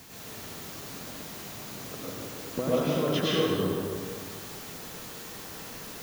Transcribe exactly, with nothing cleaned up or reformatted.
Пошел к черту.